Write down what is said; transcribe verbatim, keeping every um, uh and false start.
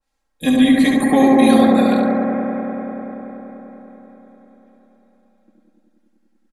And you can quote me on that.